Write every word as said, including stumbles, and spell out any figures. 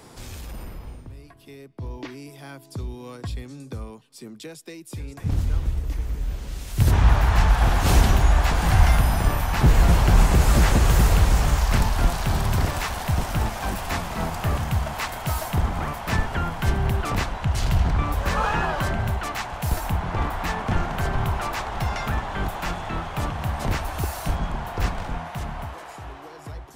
Make it, but we have to watch him though. See, I'm just eighteen.